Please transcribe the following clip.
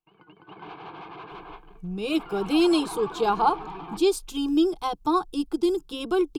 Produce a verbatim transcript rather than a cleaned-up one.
में कदें नेईं सोचेआ हा जे स्ट्रीमिंग ऐपां इक दिन केबल